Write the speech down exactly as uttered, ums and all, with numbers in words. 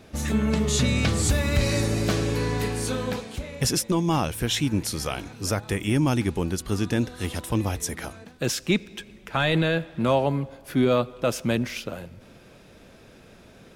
Es ist normal, verschieden zu sein, sagt der ehemalige Bundespräsident Richard von Weizsäcker. Es gibt keine Norm für das Menschsein.